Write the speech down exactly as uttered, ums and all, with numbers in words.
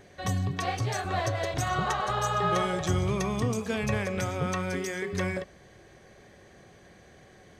भजो गणनायक।